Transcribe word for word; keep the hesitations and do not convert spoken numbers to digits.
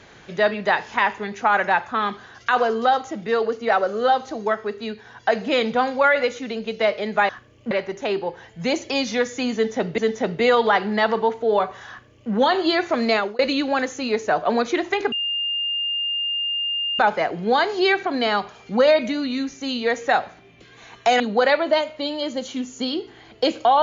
w w w dot catherine trotter dot com. I would love to build with you. I would love to work with you. Again, don't worry that you didn't get that invite at the table. This is your season to, to build like never before. One year from now, where do you want to see yourself? I want you to think about that. One year from now, where do you see yourself? And whatever that thing is that you see, it's all